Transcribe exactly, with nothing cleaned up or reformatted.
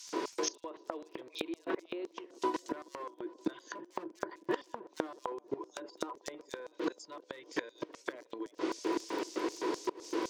Sua saúde is a rede. No, let's not make a, let's not make a back away.